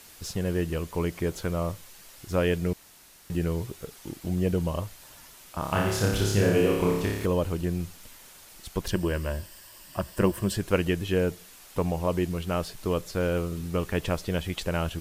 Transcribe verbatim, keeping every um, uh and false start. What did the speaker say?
přesně nevěděl, kolik je cena za jednu hodinu u mě doma. A ani jsem přesně nevěděl, kolik těch kilowatthodin spotřebujeme. A troufnu si tvrdit, že to mohla být možná situace velké části našich čtenářů,